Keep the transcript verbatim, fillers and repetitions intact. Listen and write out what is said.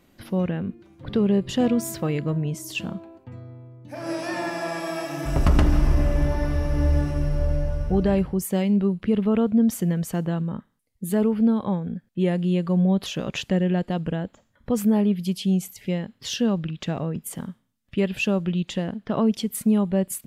tworem, który przerósł swojego mistrza. Uday Hussein był pierworodnym synem Saddama. Zarówno on, jak i jego młodszy o cztery lata brat poznali w dzieciństwie trzy oblicza ojca. Pierwsze oblicze to ojciec nieobecny,